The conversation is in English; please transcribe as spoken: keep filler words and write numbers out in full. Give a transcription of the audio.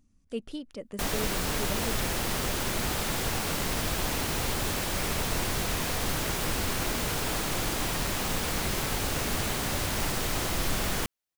They peeped at this building through the hedges.